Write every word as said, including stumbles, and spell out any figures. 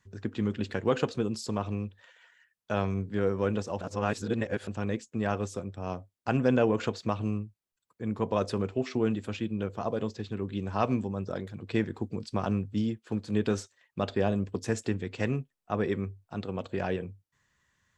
Es gibt die Möglichkeit, Workshops mit uns zu machen. Ähm, wir wollen das auch also in der elf Anfang nächsten Jahres so ein paar Anwender-Workshops machen, in Kooperation mit Hochschulen, die verschiedene Verarbeitungstechnologien haben, wo man sagen kann, okay, wir gucken uns mal an, wie funktioniert das Material im Prozess, den wir kennen, aber eben andere Materialien.